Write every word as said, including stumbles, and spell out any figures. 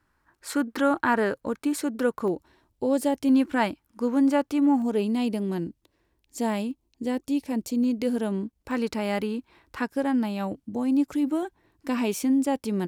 शूद्र आरो अतिशूद्रखौ अजातिनिफ्राय गुबुन जाति महरै नायदोंमोन, जाय जाति खान्थिनि दोहोरोम फालिथायारि थाखो रान्नायाव बयनिख्रुइबो गाहायसिन जातिमोन।